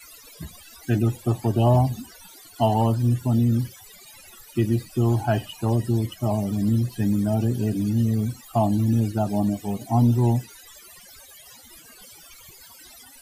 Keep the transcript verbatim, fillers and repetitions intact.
به لطف خدا آغاز می‌کنیم دویست و هشتاد و چهارمین سمینار علمی کانون زبان قرآن رو